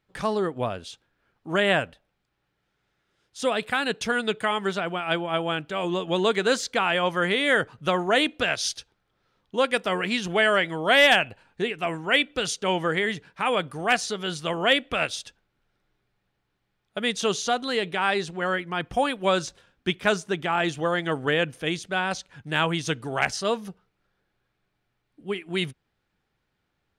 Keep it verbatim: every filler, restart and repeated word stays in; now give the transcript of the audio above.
color it was. Red. So I kind of turned the conversation. I went, I, I went, oh, look, well, look at this guy over here, the rapist. Look at the, he's wearing red. The rapist over here, how aggressive is the rapist? I mean, so suddenly a guy's wearing, my point was, because the guy's wearing a red face mask, now he's aggressive? We, we've,